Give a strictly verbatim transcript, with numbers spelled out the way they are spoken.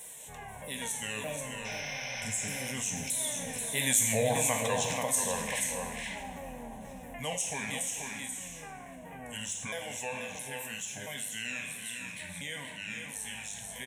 Eles não disseram Jesus. Eles moram na casa passada. Não foi isso. Eles pegam os olhos de refeições deles, o dinheiro deles, eles